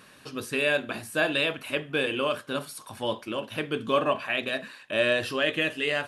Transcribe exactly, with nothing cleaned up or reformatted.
بس هي بحسها اللي هي بتحب اللي هو اختلاف الثقافات، اللي هو بتحب تجرب حاجة. آه شوية كده تلاقيها